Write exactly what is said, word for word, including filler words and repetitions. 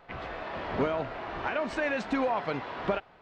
Well, I don't say this too often, but